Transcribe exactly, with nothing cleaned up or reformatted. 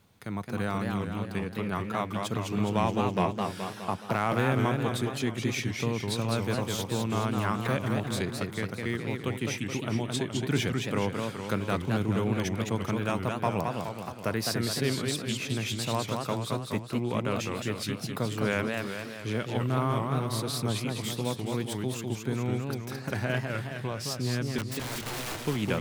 materiální hodnoty, je to nějaká víc rozumová volba. A právě mám pocit, že když to celé vyrostlo na nějaké emoci, tak je taky o to těžší tu emoci udržet pro kandidátku Nerudovou než pro toho kandidáta Pavla. A tady si myslím spíš než celá ta kauza titulu a dalších věcí ukazuje, že ona se snaží oslovat voličskou skupinu, které vlastně by odpovídat.